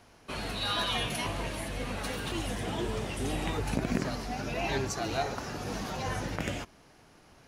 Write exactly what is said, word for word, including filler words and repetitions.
Ensalada.